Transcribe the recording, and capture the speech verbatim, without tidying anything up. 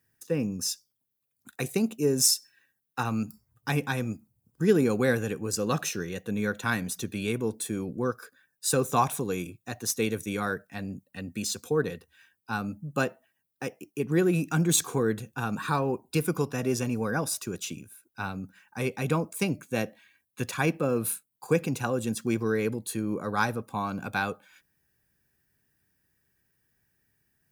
things, I think is, um, I, I'm really aware that it was a luxury at the New York Times to be able to work so thoughtfully at the state of the art and and be supported. Um, but I, it really underscored um, how difficult that is anywhere else to achieve. Um, I, I don't think that the type of quick intelligence we were able to arrive upon about